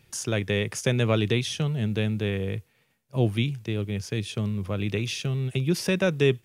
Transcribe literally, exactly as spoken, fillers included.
It's like the extended validation and then the O V, the organization validation. And you said that the